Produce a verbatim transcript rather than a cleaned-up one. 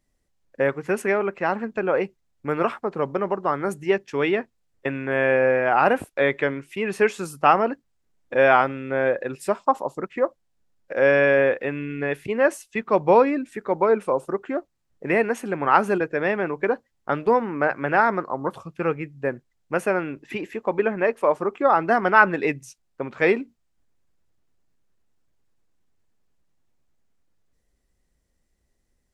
آه كنت لسه جاي اقول لك، عارف انت اللي هو ايه، من رحمة ربنا برضو على الناس ديت شوية، ان آه عارف آه كان في ريسيرشز اتعملت آه عن آه الصحة في افريقيا. آه ان في ناس، في قبائل في قبائل في افريقيا، اللي هي الناس اللي منعزلة تماما وكده، عندهم م- مناعة من امراض خطيرة جدا. مثلا في في قبيلة هناك في افريقيا عندها مناعة من الايدز، انت متخيل؟